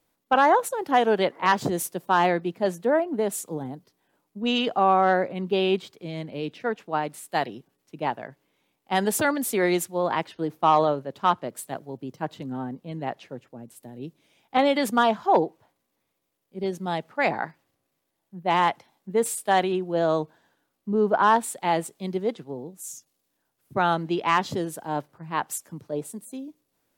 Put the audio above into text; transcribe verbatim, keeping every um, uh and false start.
But I also entitled it Ashes to Fire because during this Lent, we are engaged in a church-wide study together. And the sermon series will actually follow the topics that we'll be touching on in that church-wide study. And it is my hope, it is my prayer, that this study will move us as individuals from the ashes of perhaps complacency